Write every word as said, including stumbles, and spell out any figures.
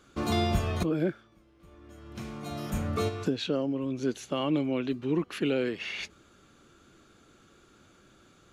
So, das schauen wir uns jetzt an, einmal die Burg vielleicht.